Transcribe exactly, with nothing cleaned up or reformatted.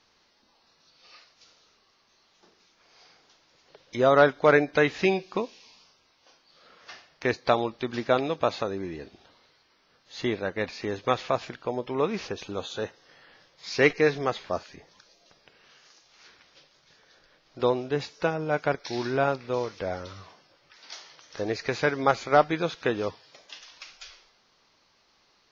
Y ahora el cuarenta y cinco, que está multiplicando, pasa dividiendo. Sí, Raquel, si es más fácil como tú lo dices, lo sé. Sé que es más fácil. ¿Dónde está la calculadora? Tenéis que ser más rápidos que yo.